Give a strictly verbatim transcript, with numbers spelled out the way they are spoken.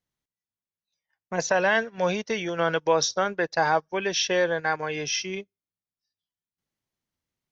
مثلاً محیط یونان باستان به تحول شعر نمایشی